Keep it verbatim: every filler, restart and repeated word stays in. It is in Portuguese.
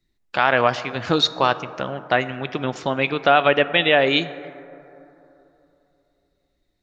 Cara, eu acho que ganhou os quatro, então tá indo muito bem. O Flamengo tá, vai depender aí.